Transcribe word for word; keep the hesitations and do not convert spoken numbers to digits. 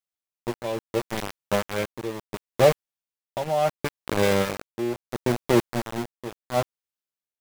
Ama artık e, bu